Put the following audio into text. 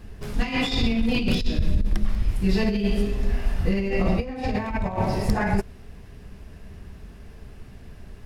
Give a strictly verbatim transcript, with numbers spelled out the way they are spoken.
Najprzyjemniejszy, jeżeli y, odbiera się raport, jest tak